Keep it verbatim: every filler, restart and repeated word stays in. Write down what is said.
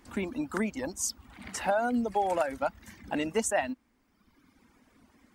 cream ingredients, turn the ball over, and in this end,